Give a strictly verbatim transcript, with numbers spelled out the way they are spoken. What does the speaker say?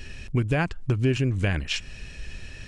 With that, the vision vanished.